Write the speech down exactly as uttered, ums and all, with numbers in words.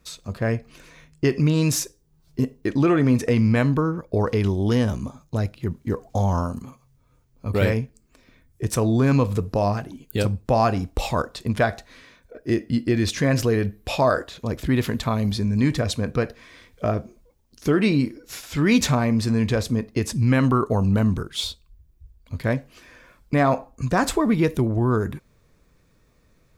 okay? It means, it, it literally means a member or a limb, like your, your arm, okay? Right. It's a limb of the body. Yep. It's a body part. In fact, it, it is translated part like three different times in the New Testament, but uh, thirty-three times in the New Testament, it's member or members, okay? Now, that's where we get the word